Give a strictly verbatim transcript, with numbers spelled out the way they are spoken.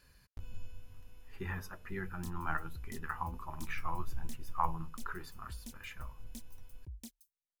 He has appeared on numerous Gator Homecoming shows and his own Christmas special.